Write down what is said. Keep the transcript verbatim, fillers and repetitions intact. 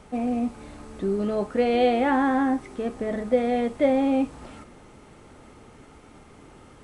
Tú no creas que perderte